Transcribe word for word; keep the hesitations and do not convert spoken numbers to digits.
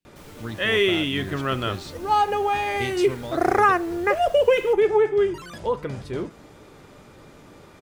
three, four, hey, you can run them. Run away! Run! Welcome to